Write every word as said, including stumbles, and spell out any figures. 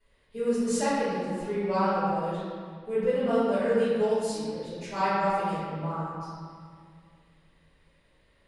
He was the second of the three Wilder brothers who had been among the early gold seekers and tried roughing it in the mines.